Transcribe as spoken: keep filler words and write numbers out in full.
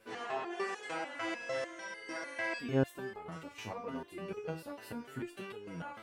Die ersten Ballade Charlotte in der Sachsen flüchteten nach